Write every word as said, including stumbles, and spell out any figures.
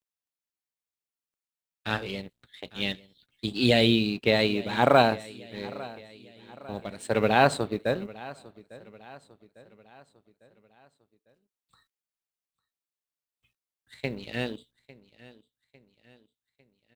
Ah, bien, genial. ¿Y, y hay que hay barras eh, como para hacer brazos y tal? Genial, genial, genial, genial.